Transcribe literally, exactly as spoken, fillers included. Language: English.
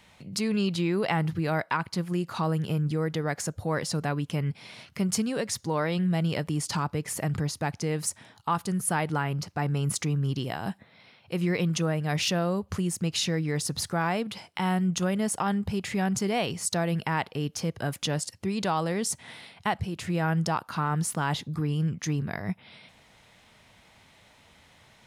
do need you, and we are actively calling in your direct support so that we can continue exploring many of these topics and perspectives often sidelined by mainstream media. If you're enjoying our show, please make sure you're subscribed and join us on Patreon today, starting at a tip of just three dollars at patreon.com slash Green Dreamer.